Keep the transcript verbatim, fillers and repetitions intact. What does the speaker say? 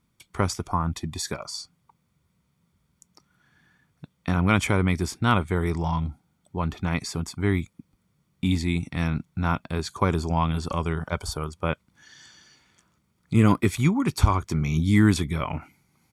pressed upon to discuss. And I'm going to try to make this not a very long one tonight, so it's very easy and not as quite as long as other episodes. But, you know, if you were to talk to me years ago